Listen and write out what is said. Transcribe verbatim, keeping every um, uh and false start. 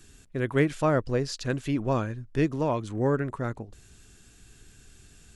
In a great fireplace ten feet wide, big logs roared and crackled.